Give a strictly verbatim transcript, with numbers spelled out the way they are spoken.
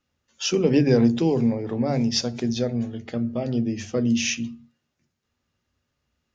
Sulla via del ritorno i Romani saccheggiarono le campagne dei Falisci.